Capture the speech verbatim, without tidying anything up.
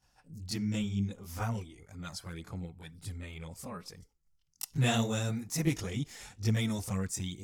domain value, and that's where they come up with domain authority. Now, um, typically, domain authority